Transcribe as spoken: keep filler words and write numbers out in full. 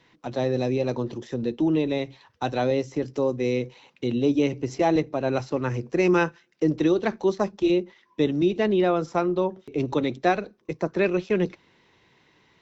a través de la vía de la construcción de túneles, a través, ¿cierto?, de eh, leyes especiales para las zonas extremas, entre otras cosas que permitan ir avanzando en conectar estas tres regiones.